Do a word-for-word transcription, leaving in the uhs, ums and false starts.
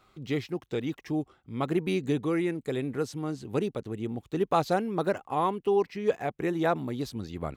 جیشنُک تٲریخ چھُ مغربی گریگورین کیلنڈرَس منٛز ؤری پتہٕ ؤری مُختٔلِف آسان، مگر عام طور چھُ یہِ اپریل یا مئی یَس منٛز یِوان۔